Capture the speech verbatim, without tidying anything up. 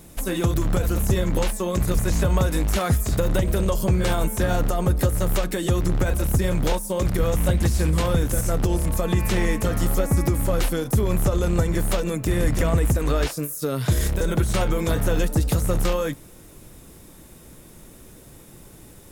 Say yo, du battlest hier im Bosso und triffst nicht einmal den Takt. Da denkt er noch im Ernst, ja damit krasser Fucker. Yo, du battlest hier im Bosso und gehörst eigentlich in Holz. Deiner Dosenqualität, halt die Fresse du Pfeife. Tu uns allen einen Gefallen und gehe gar nichts entreichen. Deine Beschreibung, Alter, richtig krasser Zeug.